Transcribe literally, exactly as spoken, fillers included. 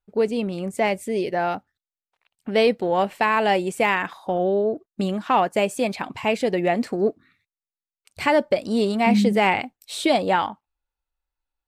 郭敬明在自己的微博发了一下侯明昊在现场拍摄的原图，他的本意应该是在炫耀